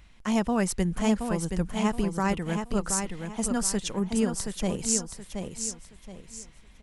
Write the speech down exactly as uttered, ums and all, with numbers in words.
I have always been thankful that the happy writer of books has no such ordeal to face.